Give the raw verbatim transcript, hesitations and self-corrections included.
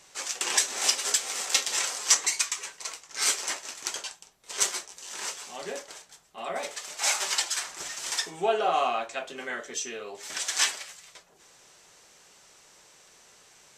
All good? All right. Voila, Captain America shield.